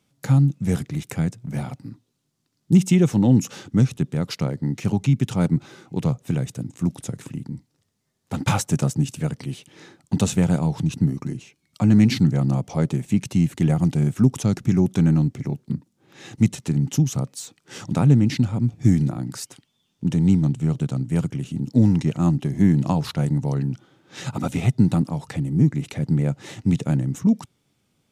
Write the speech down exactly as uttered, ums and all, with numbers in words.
kann Wirklichkeit werden. Nicht jeder von uns möchte Bergsteigen, Chirurgie betreiben oder vielleicht ein Flugzeug fliegen. Dann passte das nicht wirklich und das wäre auch nicht möglich. Alle Menschen wären ab heute fiktiv gelernte Flugzeugpilotinnen und Piloten. Mit dem Zusatz, und alle Menschen haben Höhenangst. Denn niemand würde dann wirklich in ungeahnte Höhen aufsteigen wollen. Aber wir hätten dann auch keine Möglichkeit mehr, mit einem Flugzeug